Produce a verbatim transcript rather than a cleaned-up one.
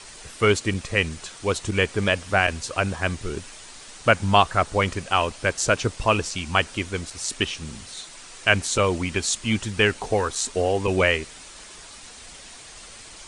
The first intent was to let them advance unhampered, but Maka pointed out that such a policy might give them suspicions, and so we disputed their course all the way.